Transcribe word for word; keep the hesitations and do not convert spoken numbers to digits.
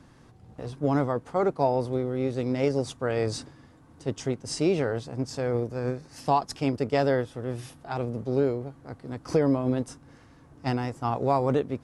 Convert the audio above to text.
As one of our protocols, we were using nasal sprays to treat the seizures, and so the thoughts came together sort of out of the blue in a clear moment, and I thought, wow, would it be